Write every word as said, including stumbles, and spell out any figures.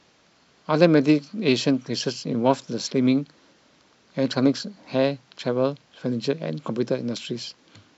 other mediation cases involved the slimming electronics hair travel furniture and computer industries